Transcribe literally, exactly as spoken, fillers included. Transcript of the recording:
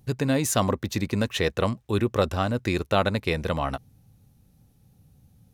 ത്തിനായി സമർപ്പിച്ചിരിക്കുന്ന ക്ഷേത്രം ഒരു പ്രധാന തീർത്ഥാടന കേന്ദ്രമാണ്.